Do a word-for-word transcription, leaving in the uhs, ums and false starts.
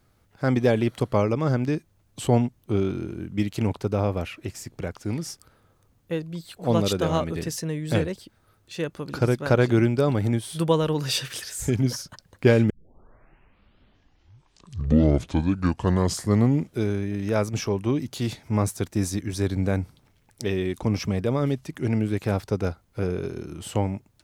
Hem bir derleyip toparlama hem de son e, bir iki nokta daha var eksik bıraktığımız. Evet, bir iki kulaç daha ötesine yüzerek evet. şey yapabiliriz. Kara, kara göründü ama henüz... Dubalara ulaşabiliriz. Henüz gelmedi. Bu haftada Gökhan Aslan'ın e, yazmış olduğu iki master tezi üzerinden e, konuşmaya devam ettik. Önümüzdeki haftada e, son